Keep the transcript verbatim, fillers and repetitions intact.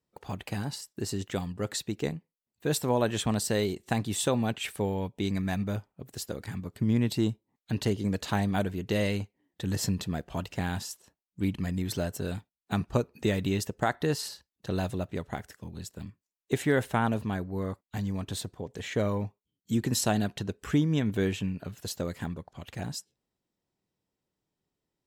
podcast. This is John Brooks speaking. First of all, I just want to say thank you so much for being a member of the Stoic Handbook community and taking the time out of your day to listen to my podcast, read my newsletter, and put the ideas to practice to level up your practical wisdom. If you're a fan of my work and you want to support the show, you can sign up to the premium version of the Stoic Handbook podcast.